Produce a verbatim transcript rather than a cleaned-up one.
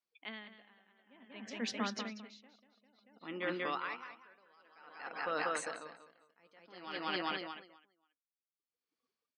And uh, yeah, thanks, thanks for sponsoring the show. Wonderful. Wonderful. I heard a lot about that book, so I definitely want to